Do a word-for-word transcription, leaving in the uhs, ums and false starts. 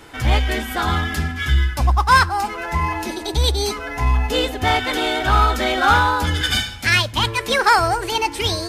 Pecker song. He's a pecking it all day long. I peck a few holes in a tree.